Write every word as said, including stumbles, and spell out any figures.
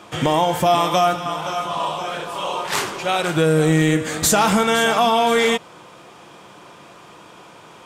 ما فقط کرده ایم صحنه آیین